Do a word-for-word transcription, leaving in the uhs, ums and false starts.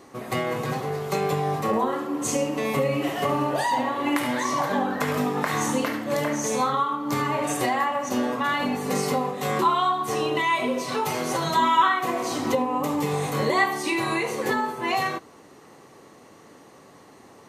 One, two, three, four, tell me what's up. Sleepless, long nights, that is what my youth is for. All teenage hopes alive at your door, left you with nothing.